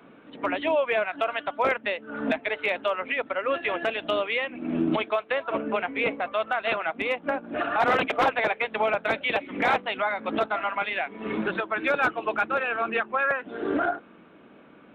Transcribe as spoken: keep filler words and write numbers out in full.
por la lluvia, una tormenta fuerte, las crecidas de todos los ríos, pero el último salió todo bien, muy contento porque fue una fiesta total, es una fiesta. Ahora lo que falta es que la gente vuelva tranquila a su casa y lo haga con total normalidad. ¿Te sorprendió la convocatoria del día jueves?